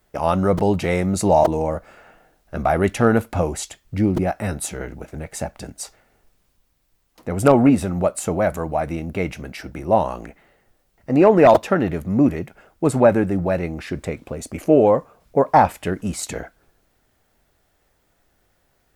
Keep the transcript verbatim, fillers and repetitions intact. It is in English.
the Honourable James Lalor, and by return of post Julia answered with an acceptance. There was no reason whatsoever why the engagement should be long, and the only alternative mooted was whether the wedding should take place before or after Easter.